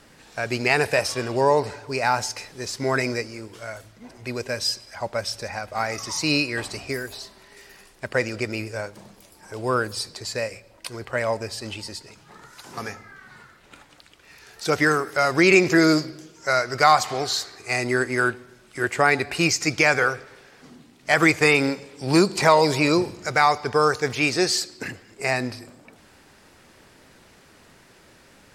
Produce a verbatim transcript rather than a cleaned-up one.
uh, being manifested in the world. We ask this morning that you uh, be with us, help us to have eyes to see, ears to hear. I pray that you'll give me uh, the words to say. And we pray all this in Jesus' name. Amen. So if you're uh, reading through uh, the Gospels and you're you're you're trying to piece together everything Luke tells you about the birth of Jesus, and